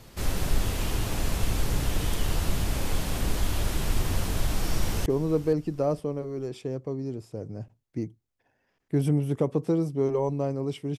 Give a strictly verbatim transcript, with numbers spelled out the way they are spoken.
Onu da belki daha sonra böyle şey yapabiliriz seninle. Bir gözümüzü kapatırız böyle online alışveriş